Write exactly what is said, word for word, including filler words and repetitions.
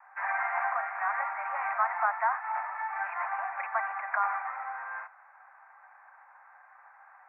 கொஞ்ச நாள்ல சரியாயிடுவான்னு பார்த்தா இவன் ஏன் இப்படி பண்ணிட்டு இருக்கான்?